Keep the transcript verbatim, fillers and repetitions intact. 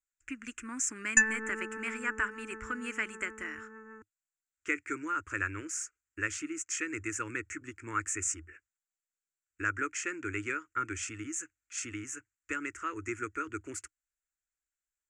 publiquement son mainnet avec Meria parmi les premiers validateurs. Quelques mois après l'annonce, la Chiliz Chain est désormais publiquement accessible. La blockchain de Layer un de Chiliz, Chiliz, permettra aux développeurs de construire